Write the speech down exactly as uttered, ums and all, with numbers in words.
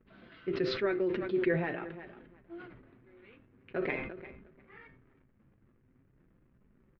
It's a struggle to keep your head up. Okay. Okay.